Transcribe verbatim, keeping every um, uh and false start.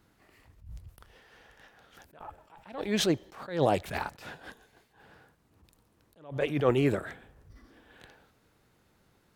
Now, I don't usually pray like that. And I'll bet you don't either.